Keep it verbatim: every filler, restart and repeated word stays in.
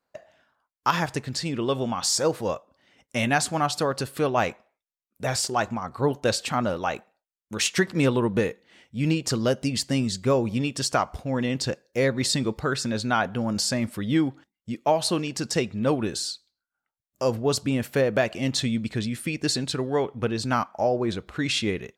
I have to continue to level myself up. And that's when I start to feel like that's like my growth that's trying to like restrict me a little bit. You need to let these things go. You need to stop pouring into every single person that's not doing the same for you. You also need to take notice of what's being fed back into you, because you feed this into the world, but it's not always appreciated.